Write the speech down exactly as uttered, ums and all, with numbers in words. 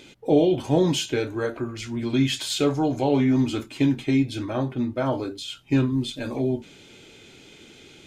Old Homestead Records released several volumes of Kincaid's mountain ballads, hymns, and old